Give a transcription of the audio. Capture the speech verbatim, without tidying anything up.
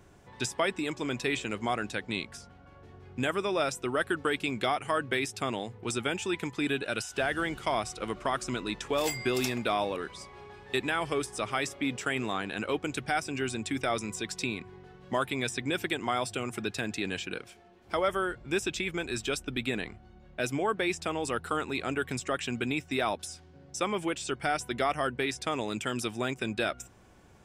despite the implementation of modern techniques. Nevertheless, the record-breaking Gotthard Base Tunnel was eventually completed at a staggering cost of approximately twelve billion dollars. It now hosts a high-speed train line and opened to passengers in two thousand sixteen, marking a significant milestone for the T E N T initiative. However, this achievement is just the beginning, as more base tunnels are currently under construction beneath the Alps, some of which surpass the Gotthard Base Tunnel in terms of length and depth.